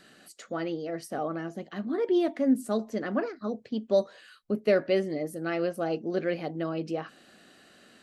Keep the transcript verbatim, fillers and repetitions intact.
twenty or so. And I was like, I want to be a consultant. I want to help people with their business. And I was like, literally had no idea